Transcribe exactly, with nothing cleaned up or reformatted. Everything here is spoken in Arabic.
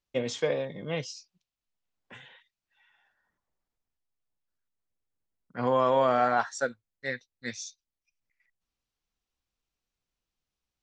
مش فاهم، ماشي. هو هو احسن. خير، ماشي.